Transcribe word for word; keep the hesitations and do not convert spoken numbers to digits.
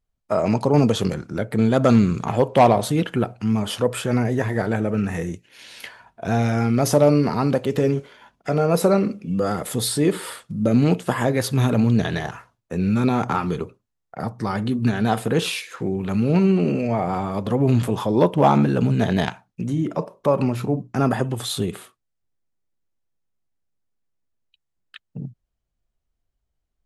آه، مكرونه بشاميل، لكن لبن احطه على عصير لا، ما اشربش انا اي حاجه عليها لبن نهائي. آه مثلا عندك ايه تاني؟ انا مثلا ب- في الصيف بموت في حاجه اسمها ليمون نعناع، ان انا اعمله. اطلع اجيب نعناع فريش وليمون واضربهم في الخلاط واعمل ليمون نعناع. دي اكتر مشروب انا بحبه في الصيف.